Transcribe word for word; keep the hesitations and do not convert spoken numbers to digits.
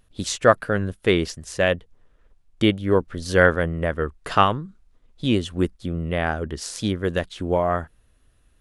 He struck her in the face and said, "Did your preserver never come? He is with you now, deceiver that you are."